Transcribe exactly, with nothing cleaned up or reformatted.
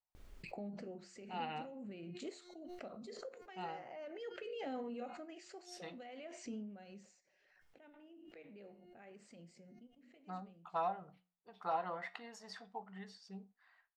Ctrl C, ah. Ctrl V. Desculpa, desculpa, mas ah. é, é minha opinião. E ó, que eu nem sou tão velha assim, mas pra mim perdeu a essência, infelizmente. Ah, claro, é claro, eu acho que existe um pouco disso, sim.